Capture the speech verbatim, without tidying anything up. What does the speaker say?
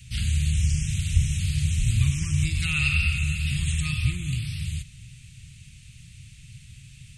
Bhagavad Gita, most of you